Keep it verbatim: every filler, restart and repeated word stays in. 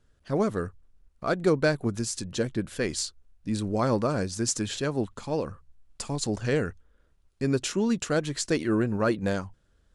However, I'd go back with this dejected face, these wild eyes, this disheveled collar, tousled hair, in the truly tragic state you're in right now.